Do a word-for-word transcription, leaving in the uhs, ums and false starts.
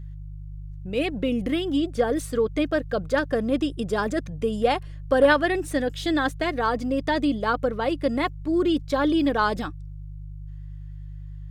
में बिल्डरें गी जल स्रोतें पर कब्जा करने दी इजाजत देइयै पर्यावरण संरक्षण आस्तै राजनेता दी लापरवाही कन्नै पूरी चाल्ली नराज आं।